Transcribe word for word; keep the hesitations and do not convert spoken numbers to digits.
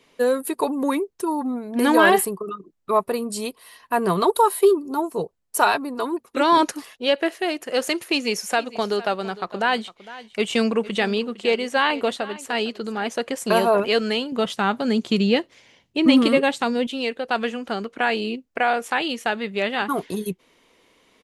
eh, ficou muito Não melhor, é? assim, quando eu aprendi. Ah, não, não tô afim, não vou, sabe? Não. Pronto, e é perfeito. Eu sempre fiz isso, sabe? Quando eu tava na faculdade, eu tinha um grupo de amigos que eles, ai, gostavam de sair e tudo mais, só que assim, eu, Aham. eu nem gostava, nem queria, e nem queria Uhum. gastar o meu dinheiro que eu tava juntando pra ir pra sair, sabe? Viajar. Não, e